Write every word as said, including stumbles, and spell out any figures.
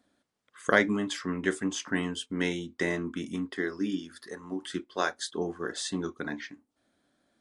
Fragments from different streams may then be interleaved and multiplexed over a single connection.